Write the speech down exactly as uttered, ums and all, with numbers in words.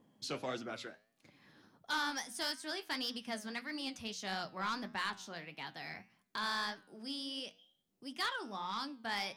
so far as a Bachelorette? Um, so it's really funny because whenever me and Tayshia were on The Bachelor together, uh, we we got along, but